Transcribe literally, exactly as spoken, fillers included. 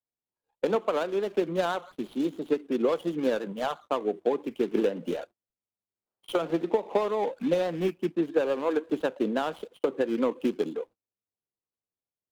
Ενώ παράλληλα είναι και μια αύξηση στις εκδηλώσεις με αρνιά, φαγοπότη και γλέντια. Στον αθλητικό χώρο, νέα νίκη της γαλανόλευκης Αθηνάς στο θερινό κύπελλο.